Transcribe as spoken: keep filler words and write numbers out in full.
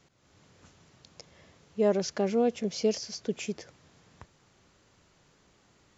я расскажу о чем сердце стучит